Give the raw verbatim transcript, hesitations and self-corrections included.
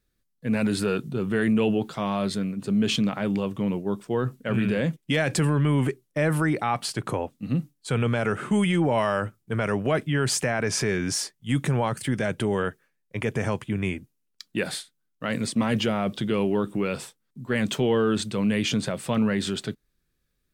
And that is the the very noble cause, and it's a mission that I love going to work for every mm. day. Yeah, to remove every obstacle. Mm-hmm. So no matter who you are, no matter what your status is, you can walk through that door and get the help you need. Yes, right. And it's my job to go work with grantors, donations, have fundraisers to